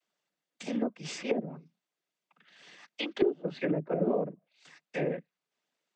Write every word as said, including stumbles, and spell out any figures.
que lo quisieron. Incluso si el operador eh,